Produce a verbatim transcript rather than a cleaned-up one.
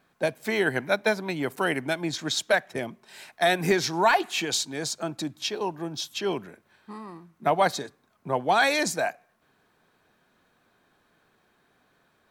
that fear him. That doesn't mean you're afraid of him. That means respect him. And his righteousness unto children's children. Hmm. Now watch it. Now why is that?